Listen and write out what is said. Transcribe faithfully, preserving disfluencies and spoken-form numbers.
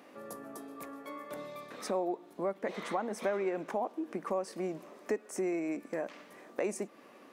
So work package one is very important because we did the uh, basic